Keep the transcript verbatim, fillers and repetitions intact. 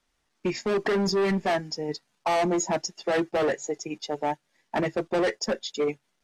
Before guns were invented, armies had to throw bullets at each other, and if a bullet touched you,